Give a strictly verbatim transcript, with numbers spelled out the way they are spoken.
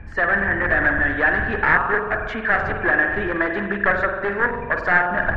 सात सौ M M है, यानी कि आप वो अच्छी खासी प्लानिटरी इमेजिंग भी कर सकते हो और साथ में